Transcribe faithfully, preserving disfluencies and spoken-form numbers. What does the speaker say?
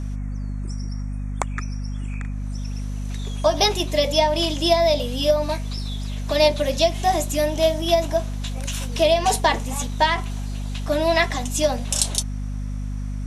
Hoy veintitrés de abril, Día del Idioma, con el proyecto Gestión de Riesgo, queremos participar con una canción.